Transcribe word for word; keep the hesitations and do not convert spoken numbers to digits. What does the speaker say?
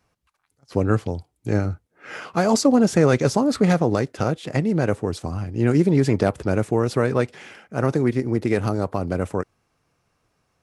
That's wonderful. Yeah. I also want to say, like, as long as we have a light touch, any metaphor is fine. You know, even using depth metaphors, right? Like, I don't think we need, we need to get hung up on metaphor